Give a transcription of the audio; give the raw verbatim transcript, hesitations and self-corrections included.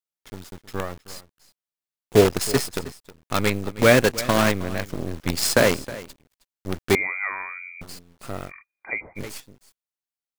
in terms of drugs for the system. I mean, where the time and effort will be saved would be uh, patients